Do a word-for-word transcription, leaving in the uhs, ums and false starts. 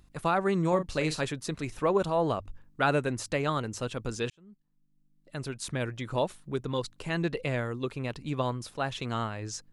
If I were in your place, I should simply throw it all up, rather than stay on in such a position," answered Smerdukov, with the most candid air, looking at Ivan's flashing eyes.